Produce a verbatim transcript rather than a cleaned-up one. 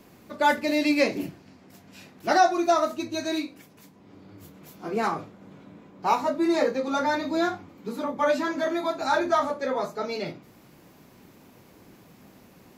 काट के ले लेंगे। लगा पूरी ताकत कितनी है तेरी? अब यहाँ ताकत भी नहीं है तेरे को लगाने को, यहाँ दूसरों को परेशान करने को आ रही ताकत तेरे पास, कमीने।